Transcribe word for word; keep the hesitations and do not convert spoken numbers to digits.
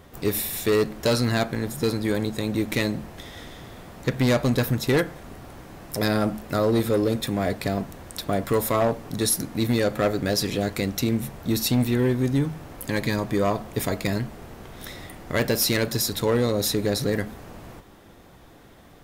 If it doesn't happen, if it doesn't do anything, you can hit me up on DevMateer. Um, I'll leave a link to my account, to my profile. Just leave me a private message. I can team use TeamViewer with you, and I can help you out if I can. Alright, that's the end of this tutorial. I'll see you guys later.